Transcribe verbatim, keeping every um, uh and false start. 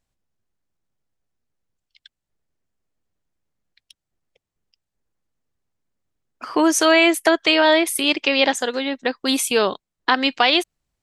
Justo esto te iba a decir que vieras Orgullo y Prejuicio. A mi país